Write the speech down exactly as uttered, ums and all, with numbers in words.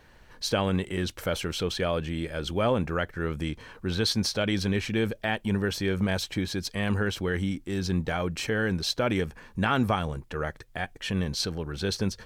Stellan is professor of sociology as well and director of the Resistance Studies Initiative at University of Massachusetts Amherst, where he is endowed chair in the study of nonviolent direct action and civil resistance.